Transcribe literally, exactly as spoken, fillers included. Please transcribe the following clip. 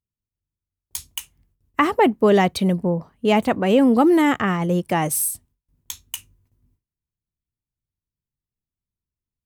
Ahmad Bola Tinubu ya taɓa yin gwamna a Legas.